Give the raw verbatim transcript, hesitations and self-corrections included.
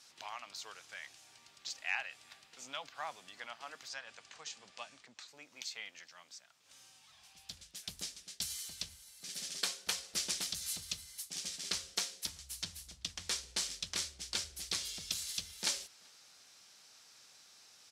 Bonham sort of thing. Just add it. There's no problem. You can one hundred percent at the push of a button completely change your drum sound.